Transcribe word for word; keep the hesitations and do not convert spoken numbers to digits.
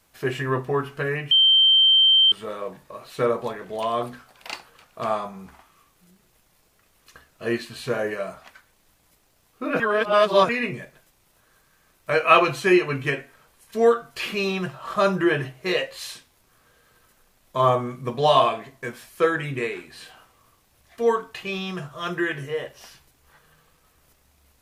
fishing reports page. It's uh, set up like a blog. Um, I used to say, uh, who the hell is eating it? I, I would say it would get fourteen hundred hits on the blog in thirty days. fourteen hundred hits.